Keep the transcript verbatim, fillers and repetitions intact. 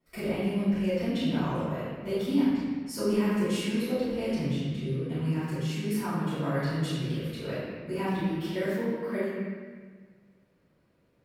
Could anyone pay attention to all of it? They can't. So we have to choose what to pay attention to, and we have to choose how much of our attention to give to it. We have to be careful, critical.